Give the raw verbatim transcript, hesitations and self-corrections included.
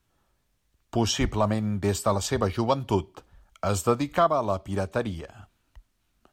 Possiblement des de la seva joventut es dedicava a la pirateria.